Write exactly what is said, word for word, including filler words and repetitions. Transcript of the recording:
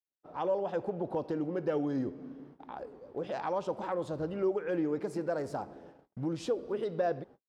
calool waxay ku bukootay lagu ma daaweeyo wixii caloosha ku xanuunsatay hadii loogu celiyo way ka sii daraysaa bulsho wixii baab